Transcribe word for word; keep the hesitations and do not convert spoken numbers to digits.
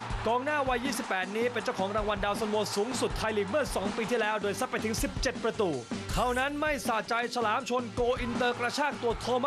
กองหน้าวัยยี่สิบแปดนี้เป็นเจ้าของรางวัลดาวซันโวสูงสุดไทยลีกเมื่อสองปีที่แล้วโดยซัดไปถึงสิบเจ็ดประตูเท่านั้นไม่สะใจฉลามชนโกอินเตอร์กระชากตัวโทมัส